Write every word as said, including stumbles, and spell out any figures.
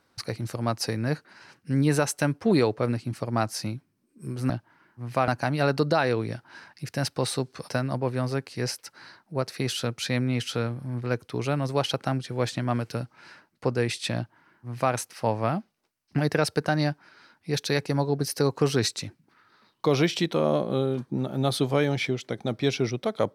informacyjnych nie zastępują pewnych informacji warunkami, ale dodają je. I w ten sposób ten obowiązek jest łatwiejszy, przyjemniejszy w lekturze, no zwłaszcza tam, gdzie właśnie mamy to podejście warstwowe. No i teraz pytanie jeszcze, jakie mogą być z tego korzyści? Korzyści to nasuwają się już tak na pierwszy rzut oka.